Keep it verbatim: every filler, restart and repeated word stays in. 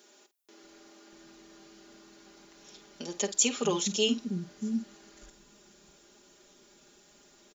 детектив русский